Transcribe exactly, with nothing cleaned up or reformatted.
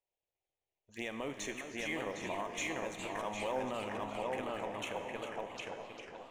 The emotive funeral march has become well known in popular culture.